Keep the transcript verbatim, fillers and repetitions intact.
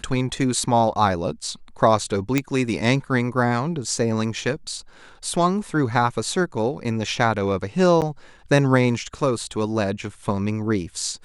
between two small islets, crossed obliquely the anchoring ground of sailing ships, swung through half a circle in the shadow of a hill, then ranged close to a ledge of foaming reefs,